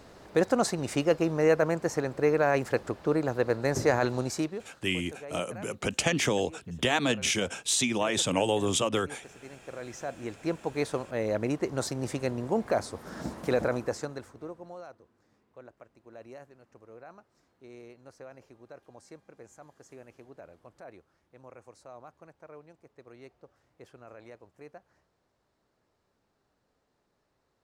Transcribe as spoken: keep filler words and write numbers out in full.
Pero esto no significa que inmediatamente se le entregue la infraestructura y las dependencias al municipio. The uh, potential damage, uh, sea lice and all of those other. Realizar y el tiempo que eso eh, amerite no significa en ningún caso que la tramitación del futuro comodato con las particularidades de nuestro programa eh, no se van a ejecutar como siempre pensamos que se iban a ejecutar. Al contrario, hemos reforzado más con esta reunión que este proyecto es una realidad concreta.